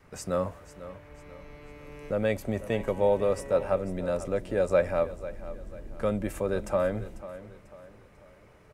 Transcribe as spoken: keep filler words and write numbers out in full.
The snow. Snow. That makes me think of all those that haven't been as lucky as I have, gone before their time.